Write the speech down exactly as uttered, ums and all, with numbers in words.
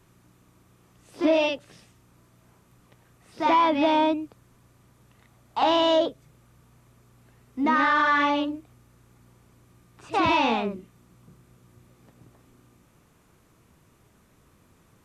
six, seven, eight, nine, ten.